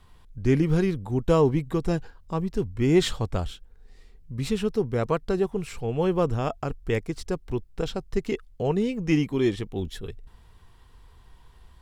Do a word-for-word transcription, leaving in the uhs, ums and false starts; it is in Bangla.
ডেলিভারির গোটা অভিজ্ঞতায় আমি তো বেশ হতাশ, বিশেষত ব্যাপারটা যখন সময়বাঁধা আর প্যাকেজটা প্রত্যাশার থেকে অনেক দেরি করে এসে পৌঁছয়।